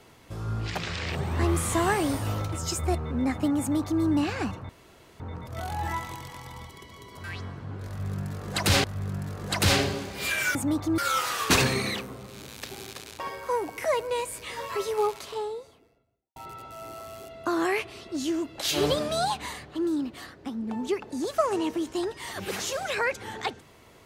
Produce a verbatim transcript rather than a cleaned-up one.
I'm sorry. It's just that nothing is making me mad. It's making me... Oh, goodness. Are you okay? Are you kidding me? I mean, I know you're evil and everything, but you'd hurt a